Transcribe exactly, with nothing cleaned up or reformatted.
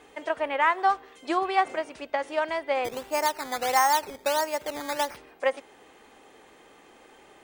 Generando lluvias, precipitaciones de ligeras a moderadas y todavía tenemos las precipitaciones